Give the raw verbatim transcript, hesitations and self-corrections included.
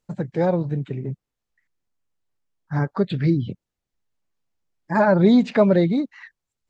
कर सकते हो यार उस दिन के लिए। हाँ कुछ भी। हाँ रीच कम रहेगी।